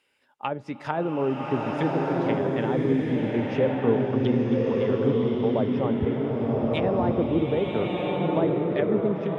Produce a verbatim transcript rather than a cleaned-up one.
Obviously, Kyler Murray because he physically can, and I believe he's a big chip for, for getting people here, good people like Sean Payton, and like a Budda Baker, like everything should